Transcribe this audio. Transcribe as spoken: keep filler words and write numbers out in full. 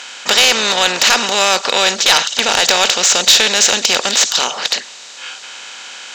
Bremen und Hamburg und ja, überall dort, wo es sonst schön ist und ihr uns braucht.